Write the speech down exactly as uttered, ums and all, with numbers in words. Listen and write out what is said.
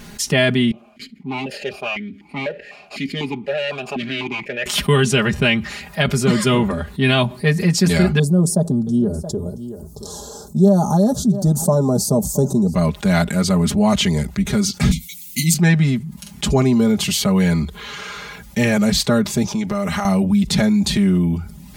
stabby, monster thing. She throws a bomb in front of you and it cures everything. Episode's over. You know, it, it's just yeah. there's no second gear to it. Yeah, I actually did find myself thinking about that as I was watching it, because he's maybe twenty minutes or so in, and I started thinking about how we tend to